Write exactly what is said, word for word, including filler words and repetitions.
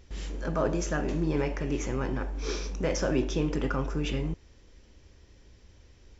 about this lah with me and my colleagues and what not. That's what we came to the conclusion.